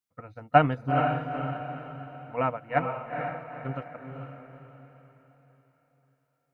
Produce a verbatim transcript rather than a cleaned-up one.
Presentar més d'una molt variant.